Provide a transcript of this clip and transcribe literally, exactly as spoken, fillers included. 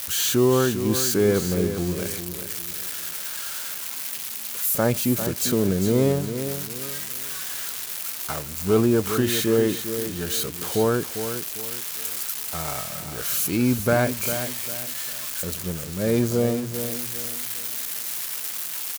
Sure, you said Maybule. Thank you for tuning in. I really appreciate your support. Uh, your feedback has been amazing.